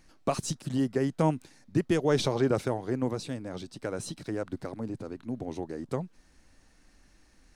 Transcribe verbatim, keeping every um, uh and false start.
particulier. Gaëtan Desperrois est chargé d'affaires en rénovation énergétique à la S I C Réhab de Carmont. Il est avec nous. Bonjour Gaëtan.